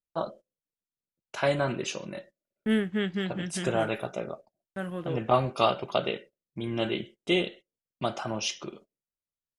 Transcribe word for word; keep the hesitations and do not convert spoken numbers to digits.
大変なんでしょうね。うん、うん、うん、うん。多分作られ方が。なるほど。なんでバンカーとかでみんなで行って、まあ楽しく